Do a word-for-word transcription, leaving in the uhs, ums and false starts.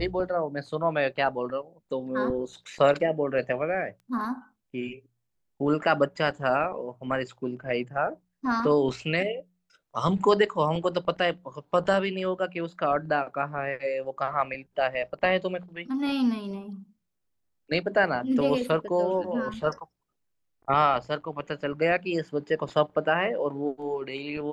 नहीं बोल रहा हूँ मैं, सुनो मैं क्या बोल रहा हूँ। तो वो हाँ सर क्या बोल रहे थे पता है हाँ कि स्कूल का बच्चा था, वो हमारे स्कूल का ही था। तो हाँ उसने हमको, देखो हमको तो पता है, पता भी नहीं होगा कि उसका अड्डा कहाँ है, वो कहाँ मिलता है, पता है तुम्हें कभी? नहीं नहीं नहीं, नहीं पता ना। मुझे तो कैसे सर पता होगा? को हाँ सर को हाँ सर को पता चल गया कि इस बच्चे को सब पता है, और वो डेली वो